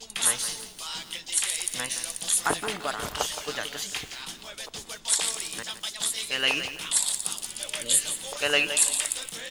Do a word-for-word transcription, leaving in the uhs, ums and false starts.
Nice. Nice. Aduh, empat ratus. Kok jatuh sih? Nice. Sekali lagi. Sekali lagi.